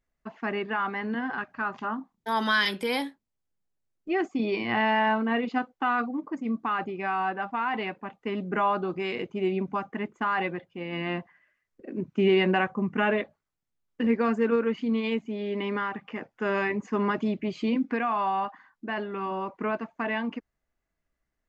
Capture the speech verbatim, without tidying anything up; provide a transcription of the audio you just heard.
A fare il ramen a casa? No, mai te? Io sì, è una ricetta comunque simpatica da fare, a parte il brodo che ti devi un po' attrezzare perché eh, ti devi andare a comprare le cose loro cinesi nei market, eh, insomma, tipici, però bello, ho provato a fare anche